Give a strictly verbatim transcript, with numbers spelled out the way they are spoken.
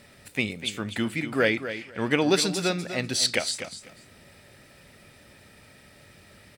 themes, from goofy to great, and we're going to listen to them and discuss them.